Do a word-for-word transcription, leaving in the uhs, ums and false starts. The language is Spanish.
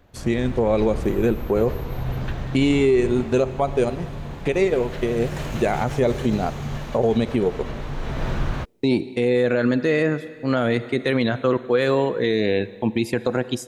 ciento o algo así del juego. Y de los panteones, creo que ya hacia el final, o me equivoco. Sí, eh, realmente es una vez que terminas todo el juego, eh, cumplís ciertos requisitos